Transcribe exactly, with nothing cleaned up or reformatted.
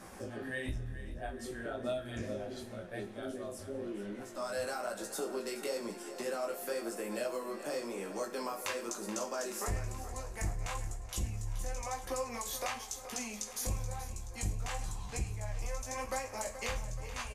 It's been a great atmosphere. I love it. And I just want to thank you guys for all the support. I started out, I just took what they gave me. Did all the favors, they never repay me. It worked in my favor because nobody said it. Tell my clothes, no stops, please. Soon as I you can go, leave. Got M's in the bank like yeah.